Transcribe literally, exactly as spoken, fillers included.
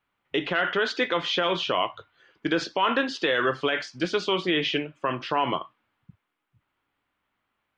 A characteristic of shell shock, the despondent stare reflects disassociation from trauma.